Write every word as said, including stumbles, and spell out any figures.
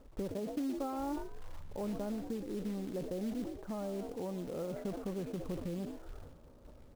berechenbar und dann fehlt eben Lebendigkeit und äh, schöpferische Potenz.